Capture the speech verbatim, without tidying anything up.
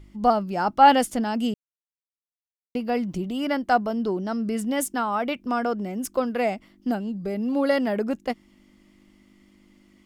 ಒಬ್ಬ ವ್ಯಾಪಾರಸ್ಥನಾಗಿ ಅಧಿಕಾರಿಗಳ್ ದಿಢೀರಂತ ಬಂದು ನಮ್ ಬಿಸ್ನೆಸ್‌ನ ಆಡಿಟ್ ಮಾಡೋದ್ ನೆನ್ಸ್‌ಕೊಂಡ್ರೆ ನಂಗ್ ಬೆನ್ಮೂಳೆ ನಡುಗುತ್ತೆ.